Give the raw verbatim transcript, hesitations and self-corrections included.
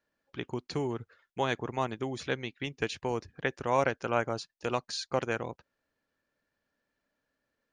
Simply Couture - moegurmaanide uus lemmik vintage-pood retro aarete laegas Deluxe garderoob.